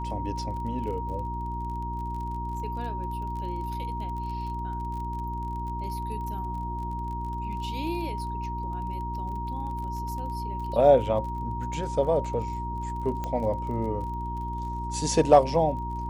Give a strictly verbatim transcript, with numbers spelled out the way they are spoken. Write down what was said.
sur un billet de cinq mille, euh, bon. C'est quoi la voiture? T'as les frais? T'as... Enfin, est-ce que t'as un budget? Est-ce que tu pourras mettre tant ou tant? Enfin, c'est ça aussi la question. Ouais, j'ai un budget, ça va, tu vois, je, je peux prendre un peu... Si c'est de l'argent,